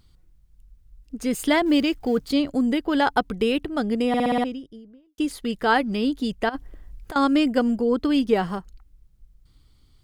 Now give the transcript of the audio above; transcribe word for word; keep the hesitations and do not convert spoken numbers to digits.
जिसलै मेरे कोचें उं'दे कोला अपडेट मंगने आह्‌ली मेरी ईमेल गी स्वीकार नेईं कीता तां में गमगोत होई गेआ हा।